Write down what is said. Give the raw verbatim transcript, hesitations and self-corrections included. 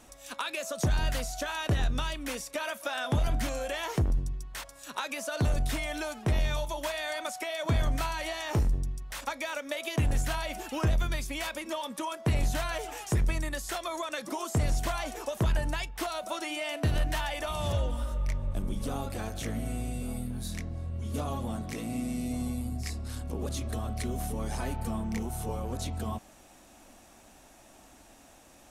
I guess I'll try this, try that, might miss, gotta find what I'm good at. I guess I look here, look there, over where am I scared, where am I at? I gotta make it in this life, whatever makes me happy, know I'm doing things right. Sipping in the summer on a Goose and Sprite, or find a nightclub for the end of the night, oh. And we all got dreams, we all want things, but what you gonna do for it, how you gonna move for it, what you gonna